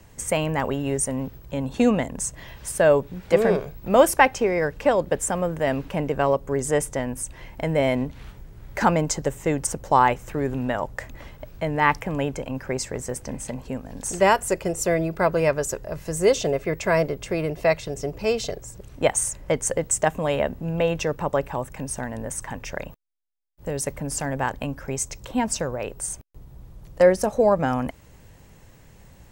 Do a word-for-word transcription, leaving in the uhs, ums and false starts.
same that we use in, in humans. So different, mm. most bacteria are killed, but some of them can develop resistance and then come into the food supply through the milk. And that can lead to increased resistance in humans. That's a concern you probably have as a, a physician if you're trying to treat infections in patients. Yes, it's, it's definitely a major public health concern in this country. There's a concern about increased cancer rates. There's a hormone